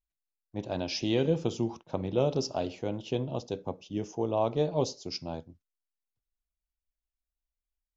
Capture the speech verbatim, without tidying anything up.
Mit einer Schere versucht Camilla, das Eichhörnchen aus der Papiervorlage auszuschneiden.